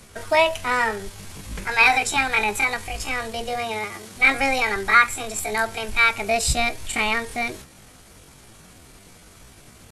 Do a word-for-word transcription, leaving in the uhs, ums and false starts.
Quick, um, on my other channel, my Nintendo Free channel, I'll be doing a, not really an unboxing, just an opening pack of this shit, Triumphant.